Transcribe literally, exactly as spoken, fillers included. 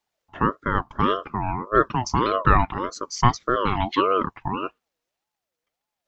Football player career will continue building a successful managerial career.